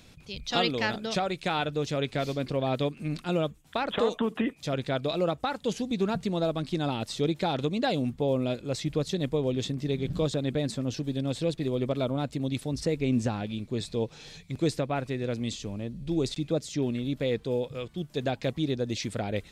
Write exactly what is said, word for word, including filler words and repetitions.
Sì, ciao allora, Riccardo. Ciao Riccardo, ciao Riccardo, ben trovato. Allora, parto... Ciao a tutti. Ciao Riccardo. Allora, parto subito un attimo dalla panchina Lazio. Riccardo, mi dai un po' la, la situazione, poi voglio sentire che cosa ne pensano subito i nostri ospiti. Voglio parlare un attimo di Fonseca e Inzaghi in, questo, in questa parte di trasmissione. Due situazioni, ripeto, tutte da capire e da decifrare.